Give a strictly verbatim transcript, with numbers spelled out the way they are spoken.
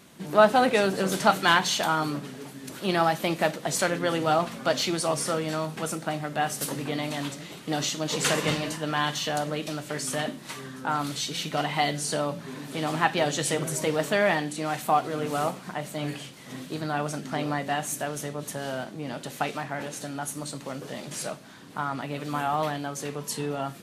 Well, I felt like it was, it was a tough match. Um, you know, I think I, I started really well, but she was also, you know, wasn't playing her best at the beginning. And, you know, she, when she started getting into the match uh, late in the first set, um, she, she got ahead. So, you know, I'm happy I was just able to stay with her. And, you know, I fought really well. I think even though I wasn't playing my best, I was able to, you know, to fight my hardest. And that's the most important thing. So um, I gave it my all, and I was able to... Uh,